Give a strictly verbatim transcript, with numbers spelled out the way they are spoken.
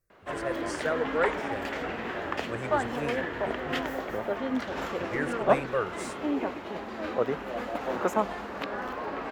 Just had to celebrate when he was clean. Here's the main verse. 어디? 그 사.